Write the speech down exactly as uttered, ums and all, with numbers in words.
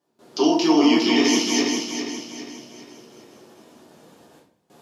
東京行きです。